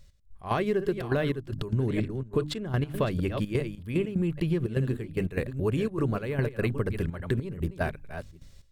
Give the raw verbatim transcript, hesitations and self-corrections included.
ஆயிரத்து தொள்ளாயிரத்து தொண்ணூறில் கொச்சின் ஹனிஃபா இயக்கிய வீணை மீட்டிய விலங்குகள் என்ற ஒரே ஒரு மலையாள திரைப்படத்தில் மட்டுமே நடித்தார்.